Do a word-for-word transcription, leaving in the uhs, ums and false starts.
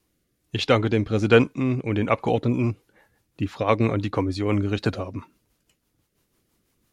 Ich danke dem Präsidenten und den Abgeordneten, die Fragen an die Kommission gerichtet haben.